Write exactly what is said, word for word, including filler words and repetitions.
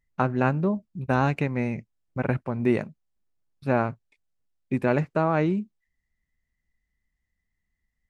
hablando, nada que me, me respondían. O sea, literal estaba ahí